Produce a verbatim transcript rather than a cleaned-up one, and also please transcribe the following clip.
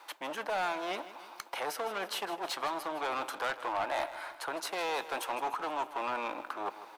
민주당이 대선을 치르고 지방선거에는 두 달 동안에 전체 어떤 전국 흐름을 보는 그